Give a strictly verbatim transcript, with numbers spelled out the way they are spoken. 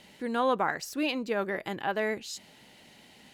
granola bars, sweetened yogurt, and other sh-